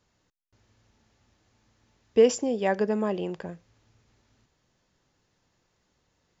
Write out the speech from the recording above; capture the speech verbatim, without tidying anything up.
песня ягода малинка